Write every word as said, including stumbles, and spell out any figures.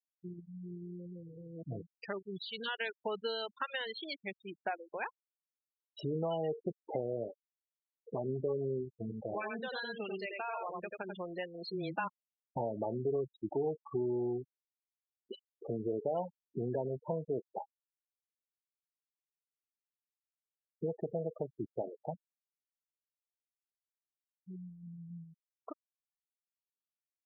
음, 결국 진화를 거듭하면 신이 될 수 있다는 거야? 진화의 끝에 완전히 존재. 완전한 존재가 완벽한 존재는 신이다? 어, 만들어지고 그 존재가 인간을 창조했다. 이렇게 생각할 수 있지 않을까? 음,